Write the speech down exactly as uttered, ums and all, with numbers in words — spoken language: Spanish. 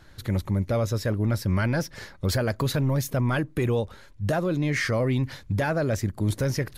que nos comentabas hace algunas semanas. O sea, la cosa no está mal, pero dado el nearshoring, dada la circunstancia